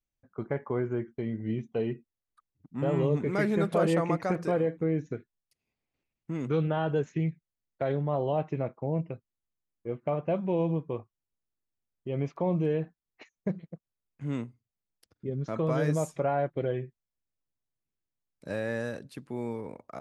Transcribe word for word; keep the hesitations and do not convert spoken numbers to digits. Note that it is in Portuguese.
Qualquer coisa aí que você invista aí. Você é Uhum. louco. O que que você Imagina tu faria? achar O que uma que você carteira. faria com isso? Hum. Do nada, assim, caiu uma lote na conta. Eu ficava até bobo, pô. Ia me esconder. Hum. Ia me esconder numa Rapaz, praia por aí. é tipo,